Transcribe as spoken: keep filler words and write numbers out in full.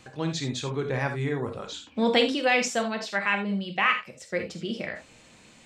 Lindsay, and so good to have you here with us. Well, thank you guys so much for having me back. It's great to be here.